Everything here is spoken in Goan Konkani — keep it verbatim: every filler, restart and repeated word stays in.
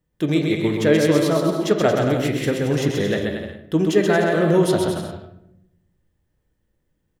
तुमी एकुणचाळीस वर्सां उच्च प्राथमीक शिक्षक म्हूण शिकयले. तुमचे कांय अणभव सांगात.